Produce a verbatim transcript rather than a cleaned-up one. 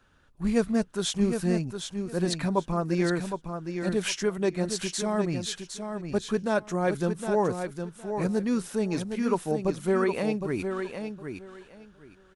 We have met this new thing that has come upon the earth, and have striven against its armies, but could not drive them forth. And the new thing is beautiful, but very angry.